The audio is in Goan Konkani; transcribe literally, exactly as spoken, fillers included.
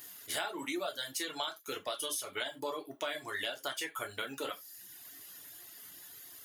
ह्या रूढिवादांचेर मात करपाचो सगळ्यांत बरो उपाय म्हणल्यार ताचें खंडन करप.